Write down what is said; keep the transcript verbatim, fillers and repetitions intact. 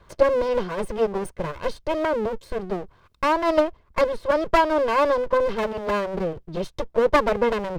ಅಷ್ಟೊಂದೇಳು ಹಾಸಿಗೆಗೋಸ್ಕರ ಅಷ್ಟೆಲ್ಲ ಮುಟ್ಸುರ್ದು ಆಮೇಲೆ ಅದು ಸ್ವಲ್ಪನೂ ನಾನ್ ಅನ್ಕೊಂಡ್ ಹಾಗಿಲ್ಲ ಅಂದ್ರೆ ಎಷ್ಟು ಕೋಪ ಬರ್ಬೇಡ ನನ್ಗೆ.